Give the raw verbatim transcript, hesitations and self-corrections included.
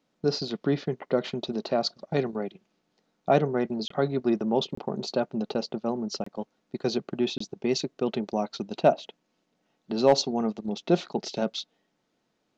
This is a brief introduction to the task of item writing. Item writing is arguably the most important step in the test development cycle because it produces the basic building blocks of the test. It is also one of the most difficult steps